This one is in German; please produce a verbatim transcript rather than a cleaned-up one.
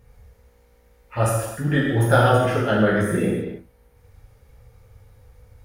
Hast du den Osterhasen schon einmal gesehen?